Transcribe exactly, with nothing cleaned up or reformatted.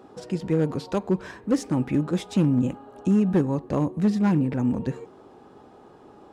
z Białegostoku wystąpił gościnnie i było to wyzwanie dla młodych